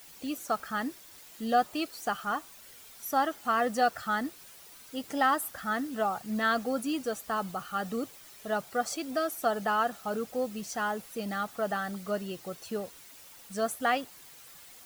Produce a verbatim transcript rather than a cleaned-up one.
तीस खान, लतिफ शाह, सरफार्ज खान, इखलास खान र नागोजी जस्ता बहादुर र प्रसिद्ध सरदारहरूको विशाल सेना प्रदान गरिएको थियो, जसलाई